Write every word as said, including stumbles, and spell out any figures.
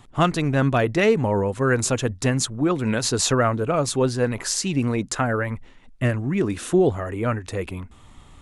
Hunting them by day, moreover, in such a dense wilderness as surrounded us was an exceedingly tiring and really foolhardy undertaking.